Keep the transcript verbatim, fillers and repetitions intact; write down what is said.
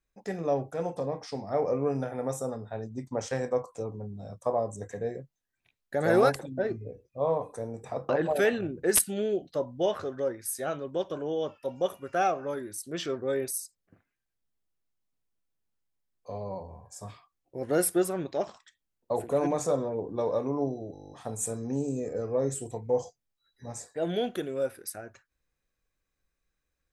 ممكن لو كانوا تناقشوا معاه وقالوا له ان احنا مثلا هنديك مشاهد اكتر من طلعت زكريا، كان كان هيوافق. ممكن. ايوه. اه كانت هتطلع. الفيلم اسمه طباخ الريس، يعني البطل هو الطباخ بتاع الريس مش الريس. اه صح. والريس بيظهر متأخر او في كانوا الفيلم. مثلا لو, لو قالوا له هنسميه الريس وطباخه مثلا. كان ممكن يوافق ساعتها.